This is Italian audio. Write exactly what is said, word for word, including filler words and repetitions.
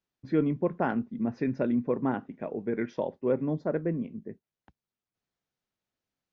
Funzioni importanti, ma senza l'informatica, ovvero il software, non sarebbe niente.